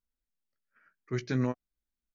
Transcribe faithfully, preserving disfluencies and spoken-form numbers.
Durch den